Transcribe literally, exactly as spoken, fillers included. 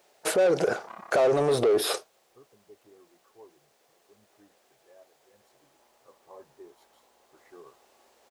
Ver de karnımız doysun.